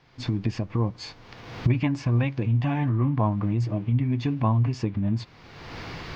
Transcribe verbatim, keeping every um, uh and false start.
with this approach. We can select the entire room boundaries or individual boundary segments